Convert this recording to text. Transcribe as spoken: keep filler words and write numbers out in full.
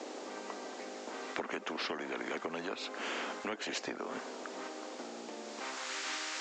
porque tu solidaridad con ellas no ha existido, ¿eh?